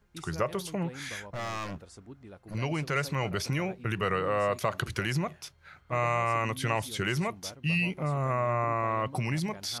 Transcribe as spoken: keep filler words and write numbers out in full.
С издателство. А, много интересно е обяснил либер... а, това капитализмът, а, национал-социализмът и а, комунизмът